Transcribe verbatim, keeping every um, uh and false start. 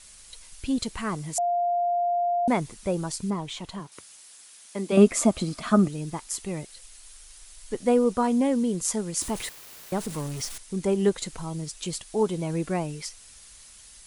Peter Pan has meant that they must now shut up, and they accepted it humbly in that spirit. But they were by no means so respectful of the other boys, whom they looked upon as just ordinary braves.